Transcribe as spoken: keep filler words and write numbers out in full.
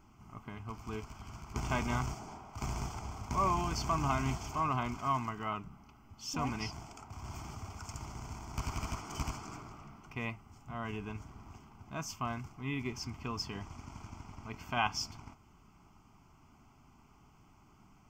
Okay, hopefully we're tied now. Oh, it spawned behind me. Spawned behind. Oh my god. So what? Many. Okay, alrighty then. That's fine. We need to get some kills here. Like, fast.